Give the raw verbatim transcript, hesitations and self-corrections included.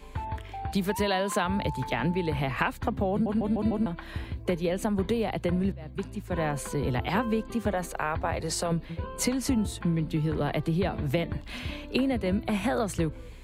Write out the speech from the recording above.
De fortæller alle sammen, at de gerne ville have haft rapporten, da de alle sammen vurderer, at den ville være vigtig for deres, eller er vigtig for deres arbejde som tilsynsmyndigheder af det her vand. En af dem er Haderslev